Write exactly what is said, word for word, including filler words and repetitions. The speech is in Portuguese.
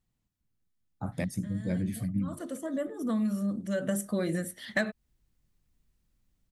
A peça Ah, incompleta de no- Family. nossa, eu tô sabendo os nomes do- das coisas.